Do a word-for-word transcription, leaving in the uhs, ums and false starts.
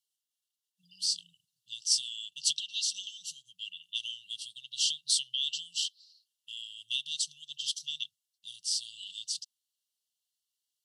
So it's uh, it's a good lesson to learn for everybody. You know, if you're going to be shooting some majors, uh, maybe it's more than just training. It's uh, it's